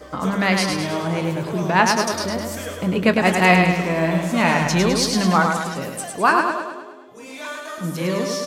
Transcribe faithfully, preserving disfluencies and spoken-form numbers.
Een ander meisje die al een hele goede baas had gezet. En ik heb uiteindelijk uh, ja, Jills in de markt gezet. Wauw! Jills.